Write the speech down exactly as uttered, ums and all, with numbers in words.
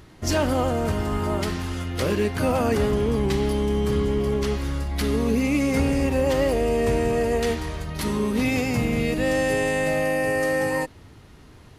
जहां पर कायम तू ही रे, तू ही